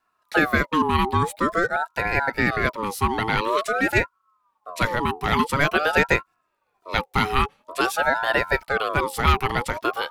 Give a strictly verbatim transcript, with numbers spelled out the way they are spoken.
کہ وہ بھی میرے دوستوں کو تمام کے لیے اپنے سر بنا لیے چن لیتے جہاں میں پانی چلا کرنا چاہتے لگتا ہے جیسے وہ میرے وکٹوری دل سرا کرنا چاہتے تھے